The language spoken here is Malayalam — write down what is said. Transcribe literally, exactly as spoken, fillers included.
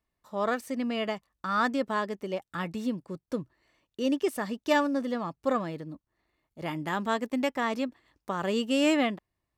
ഹൊറർ സിനിമയുടെ ആദ്യ ഭാഗത്തിലെ അടിയും കുത്തും എനിക്ക് സഹിക്കാവുന്നതിലും അപ്പുറമായിരുന്നു; രണ്ടാം ഭാഗത്തിൻറെ കാര്യം പറയുകയേ വേണ്ട.